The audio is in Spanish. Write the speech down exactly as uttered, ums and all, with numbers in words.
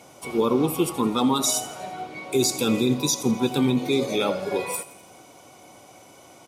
O arbustos con ramas escandentes completamente glabros.